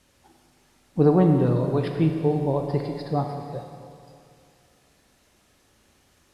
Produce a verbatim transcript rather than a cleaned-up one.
with a window at which people bought tickets to Africa.